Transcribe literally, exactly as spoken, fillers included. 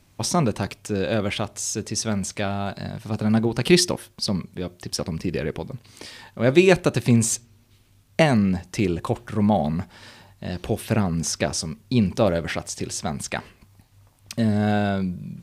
rasande takt översatts till svenska författaren Agota Kristoff som vi har tipsat om tidigare i podden. Och jag vet att det finns en till kortroman på franska som inte har översatts till svenska.